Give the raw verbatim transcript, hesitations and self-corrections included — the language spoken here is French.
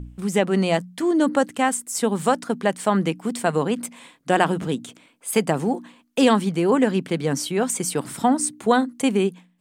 vous abonner à tous nos podcasts sur votre plateforme d'écoute favorite dans la rubrique « C'est à vous » et en vidéo, le replay bien sûr, c'est sur France point T V.